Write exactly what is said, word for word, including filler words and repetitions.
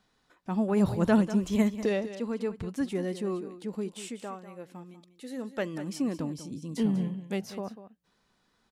然后我也活到了今天，对，就会就不自觉的就就会去到那个方面，就是一种本能性的东西已经成为、嗯、没错。